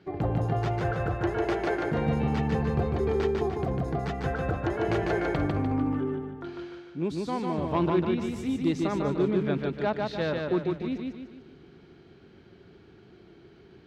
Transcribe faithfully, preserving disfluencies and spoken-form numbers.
Nous sommes vendredi six décembre deux mille vingt-quatre, chers auditrices